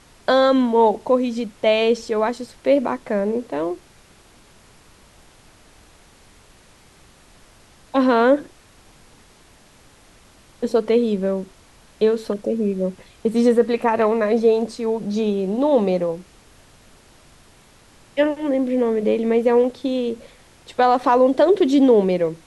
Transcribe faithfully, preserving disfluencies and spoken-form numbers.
Amo corrigir teste, eu acho super bacana. Então, aham, eu sou terrível. Eu sou terrível. Esses dias aplicaram na gente o de número. Eu não lembro o nome dele, mas é um que, tipo, ela fala um tanto de número.